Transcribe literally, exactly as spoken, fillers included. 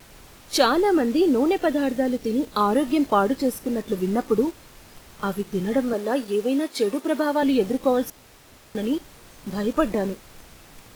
చాలా మంది నూనె పదార్థాలు తిని ఆరోగ్యం పాడు చేసుకున్నట్లు విన్నప్పుడు అవి తినడం వల్ల ఏవైనా చెడు ప్రభావాలు ఎదుర్కోవాల్సి భయపడ్డాను.